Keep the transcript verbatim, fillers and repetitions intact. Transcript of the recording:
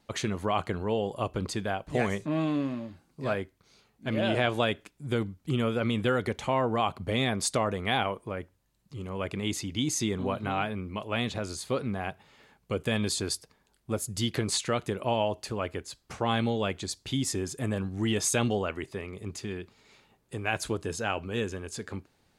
production of rock and roll up until that point. Yes. Mm, like, yeah. I mean, yeah. you have like the, you know, I mean, they're a guitar rock band starting out, like, you know, like an A C D C and whatnot, mm-hmm. and Mutt Lange has his foot in that. But then it's just, let's deconstruct it all to like its primal, like just pieces, and then reassemble everything into, and that's what this album is. And it's a com-